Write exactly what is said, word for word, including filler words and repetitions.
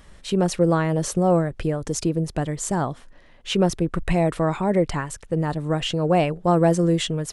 She must rely on a slower appeal to Stephen's better self. She must be prepared for a harder task than that of rushing away while resolution was